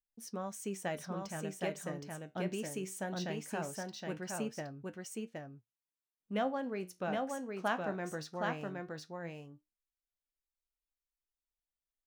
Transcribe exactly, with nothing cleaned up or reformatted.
Small seaside Small hometown seaside of Gibson on B C's Sunshine Coast Sunshine would receive Coast them. Would receive them. No one reads books. No one reads Clap books. Remembers worrying. Clap remembers worrying.